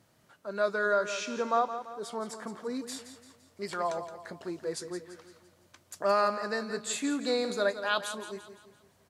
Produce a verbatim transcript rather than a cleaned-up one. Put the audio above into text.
Another uh, shoot 'em up. This one's complete. These are all complete, basically. Um, and then the two games that I absolutely